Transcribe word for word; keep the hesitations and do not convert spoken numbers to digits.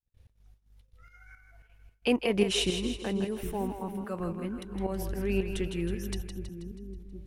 In addition, a new form of government was reintroduced.